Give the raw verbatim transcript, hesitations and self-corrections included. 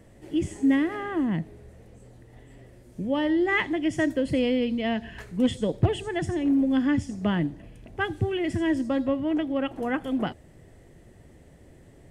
is not. Wala nagasanto sa uh, gusto. Pos mo na sa mga husband. Pagpuli sa husband, pa mo nagwarak-warak ang ba?